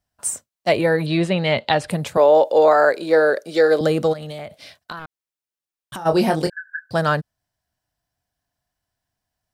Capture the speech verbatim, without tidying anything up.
that you're using it as control or you're you're labeling it. Um, uh, we had Lee on